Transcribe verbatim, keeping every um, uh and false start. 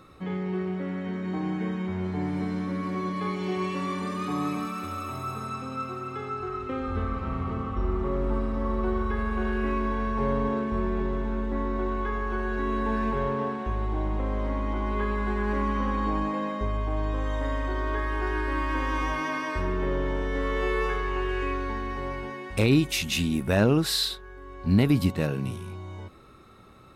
H G Wells, Neviditelný.